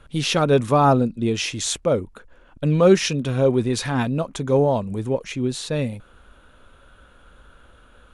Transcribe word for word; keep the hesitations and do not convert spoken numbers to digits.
He shuddered violently as she spoke, and motioned to her with his hand not to go on with what she was saying.